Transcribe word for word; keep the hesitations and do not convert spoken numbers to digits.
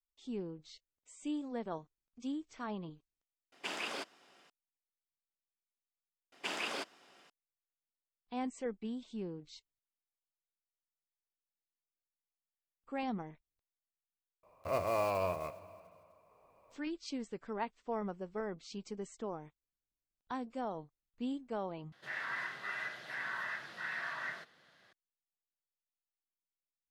huge. C little. D tiny. Answer B huge. Grammar. three Choose the correct form of the verb she to the store. A go. B going.